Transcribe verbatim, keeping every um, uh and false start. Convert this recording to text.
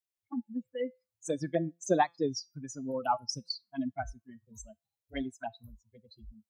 come to the stage. So to have been selected for this award out of such an impressive group is like really special. It's a big achievement.